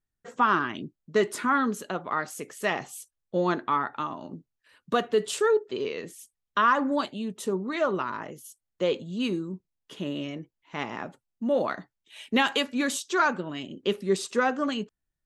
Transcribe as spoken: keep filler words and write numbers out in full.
define the terms of our success on our own. But the truth is, I want you to realize that you can have more. Now, if you're struggling, if you're struggling